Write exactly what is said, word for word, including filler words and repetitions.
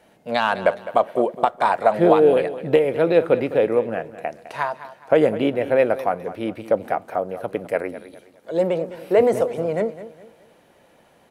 งานแบบประกวดประกาศรางวัลเนี่ยเดย์เขาเลือกคนที่เคยร่วมงานกันครับเพราะอย่างดีเนี่ยเขาเล่นละครกับพี่พี่กำกับเขาเนี่ยเขาเป็นกะหรี่เล่นเป็นเล่นเป็นโสเภณีนั้น